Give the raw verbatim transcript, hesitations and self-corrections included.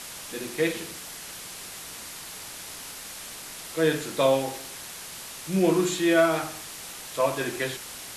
dedication， 咁要直到末路些啊，找 dedication。